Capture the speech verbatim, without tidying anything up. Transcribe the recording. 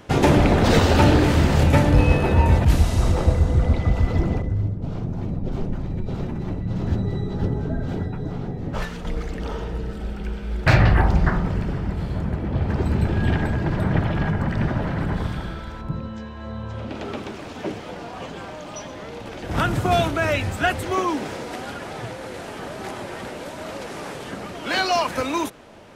Unfold, mates! Let's move! Lay off the loose...